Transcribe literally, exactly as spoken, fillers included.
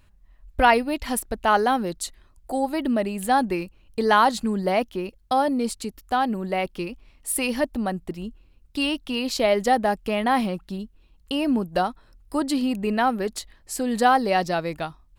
Private ਹਸਪਤਾਲਾਂ ਵਿੱਚ Covid ਮਰੀਜ਼ਾਂ ਦੇ ਇਲਾਜ ਨੂੰ ਲੈ ਕੇ ਅਨਿਸ਼ਚਿਤਤਾ ਨੂੰ ਲੈ ਕੇ ਸਿਹਤ ਮੰਤਰੀ ਕੇ ਕੇ ਸ਼ੈਲਜਾ ਦਾ ਕਹਿਣਾ ਹੈ ਕਿ ਇਹ ਮੁੱਦਾ ਕੁਝ ਹੀ ਦਿਨਾਂ ਵਿੱਚ ਸੁਲਝਾ ਲਿਆ ਜਾਵੇਗਾ।